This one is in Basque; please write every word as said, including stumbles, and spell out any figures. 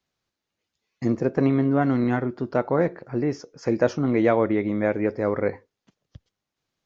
Entretenimenduan oinarritutakoek, aldiz, zailtasun gehiagori egin behar diote aurre.